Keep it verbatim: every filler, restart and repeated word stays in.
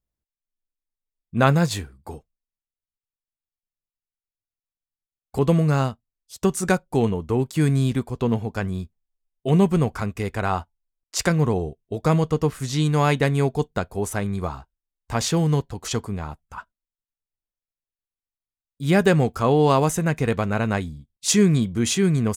ななじゅうご。子供が一つ学校の同級にいることのほかに、おのぶの関係から近頃岡本と藤井の間に起こった交際には多少の特色があった。嫌でも顔を合わせなければならない祝儀不祝儀の